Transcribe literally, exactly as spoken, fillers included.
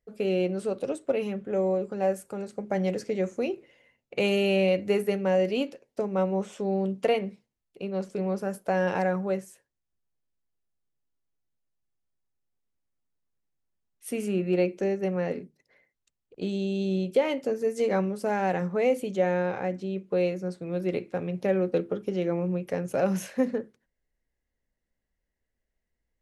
que nosotros, por ejemplo, con las, con los compañeros que yo fui, eh, desde Madrid tomamos un tren y nos fuimos hasta Aranjuez. Sí, sí, directo desde Madrid. Y ya entonces llegamos a Aranjuez y ya allí pues nos fuimos directamente al hotel porque llegamos muy cansados.